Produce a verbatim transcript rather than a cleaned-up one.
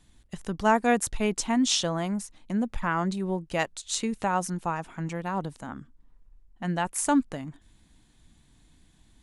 If the blackguards pay ten shillings in the pound, you will get two thousand five hundred out of them. And that's something.